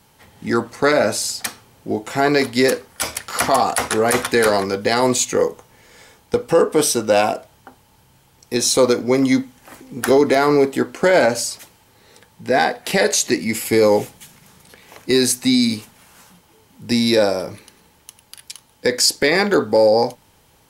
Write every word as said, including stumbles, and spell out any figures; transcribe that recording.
your press will kind of get caught right there on the downstroke. The purpose of that is so that when you go down with your press, that catch that you feel is the the uh, expander ball